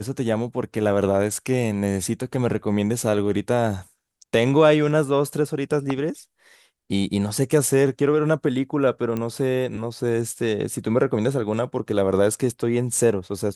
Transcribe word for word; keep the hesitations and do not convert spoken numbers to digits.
Eso te llamo porque la verdad es que necesito que me recomiendes algo. Ahorita tengo ahí unas dos, tres horitas libres y, y no sé qué hacer. Quiero ver una película, pero no sé, no sé, este, si tú me recomiendas alguna porque la verdad es que estoy en ceros. O sea,